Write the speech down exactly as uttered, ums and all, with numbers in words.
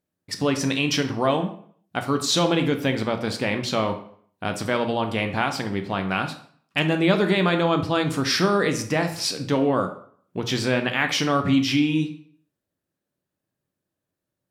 takes place in ancient Rome. I've heard so many good things about this game, so uh, it's available on Game Pass. I'm going to be playing that. And then the other game I know I'm playing for sure is Death's Door, which is an action R P G.